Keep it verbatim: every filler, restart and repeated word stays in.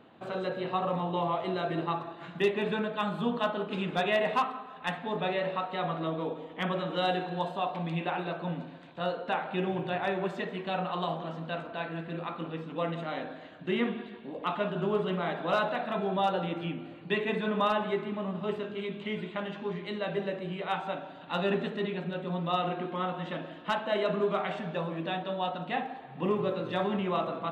सल्लती हर्रमल्लाहु इल्ला बिल हक बे करजो न कह जू कत्ल कहीं बगैर हक अस पोर बगैर हक क्या मतलब गो ए बदन ज़ालिकुम वसाकुम बिहि लअल्लकुम ताकिलून त आय वसियत करन अल्लाह ताला सिन तरफ ताकि करू अकल हासिल गोडनिश आयत दयम अकल दुवज़म आयत वला तकरबू माल अल यतीम बे करजो न माल यतीमन हुन हासिल कहीं खीज खनश कोशिश इल्ला बिल्लती ही अहसन अगर इस तरीके से तुम माल रटू पानत निशन हत्ता यबलुग अशुद्धहु युतान तुम वातन क्या बुलुगत जवानी वातन